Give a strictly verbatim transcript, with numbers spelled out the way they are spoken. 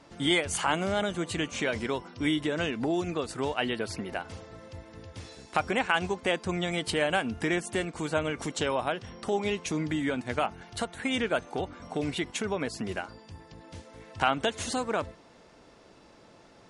이에 상응하는 조치를 취하기로 의견을 모은 것으로 알려졌습니다. 박근혜 한국 대통령이 제안한 드레스덴 구상을 구체화할 통일준비위원회가 첫 회의를 갖고 공식 출범했습니다. 다음 달 추석을 앞